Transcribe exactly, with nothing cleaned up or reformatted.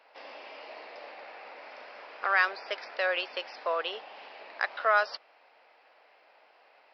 around six thirty, six forty, across